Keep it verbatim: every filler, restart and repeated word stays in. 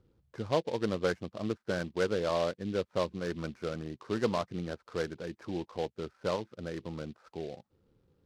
To help organizations understand where they are in their sales enablement journey, Kruger Marketing has created a tool called the Sales Enablement Score.